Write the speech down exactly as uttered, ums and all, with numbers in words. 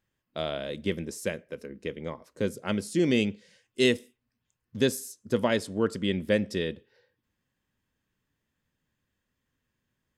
uh, given the scent that they're giving off. Because I'm assuming if this device were to be invented